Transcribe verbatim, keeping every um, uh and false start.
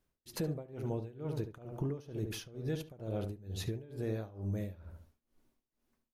Existen varios modelos de cálculos elipsoides para las dimensiones de Haumea.